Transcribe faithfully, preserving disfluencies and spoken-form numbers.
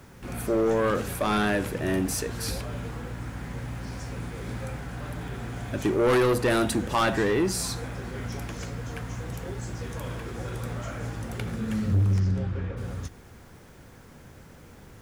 four, five, and six. At the Orioles down to Padres.